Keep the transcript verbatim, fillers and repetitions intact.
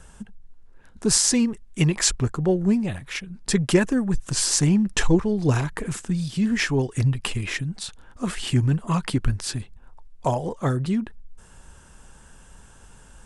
The same inexplicable wing action, together with the same total lack of the usual indications of human occupancy, all argued